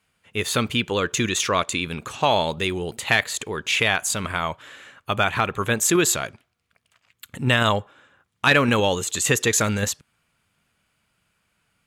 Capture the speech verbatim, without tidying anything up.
If some people are too distraught to even call, they will text or chat somehow about how to prevent suicide. Now, I don't know all the statistics on this,